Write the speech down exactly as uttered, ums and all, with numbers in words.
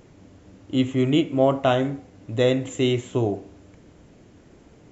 if you need more time then say so